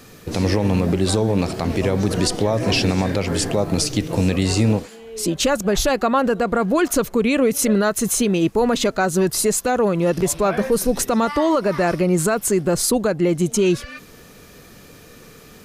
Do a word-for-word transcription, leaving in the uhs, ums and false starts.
Там жены мобилизованных, там переобуть бесплатно, шиномонтаж бесплатно, скидку на резину. Сейчас большая команда добровольцев курирует семнадцать семей. Помощь оказывает всестороннюю, от бесплатных услуг стоматолога до организации досуга для детей.